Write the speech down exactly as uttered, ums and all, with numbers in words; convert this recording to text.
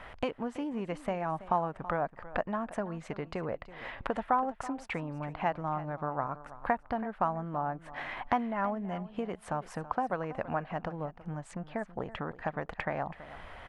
It was easy to say I'll follow the brook, but not so easy to do it, for the frolicsome stream went headlong over rocks, crept under fallen logs, and now and then hid itself so cleverly that one had to look and listen carefully to recover the trail.